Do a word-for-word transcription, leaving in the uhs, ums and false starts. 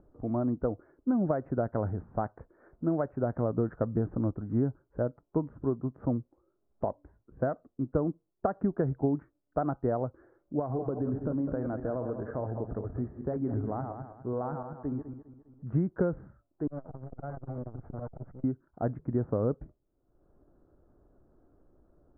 fumando, então não vai te dar aquela ressaca, não vai te dar aquela dor de cabeça no outro dia, certo? Todos os produtos são tops, certo? Então tá aqui o Q R Code, tá na tela, o arroba deles também tá aí na tela, vou deixar o arroba para vocês, segue eles lá, lá tem dicas, tem você vai conseguir adquirir a sua U P.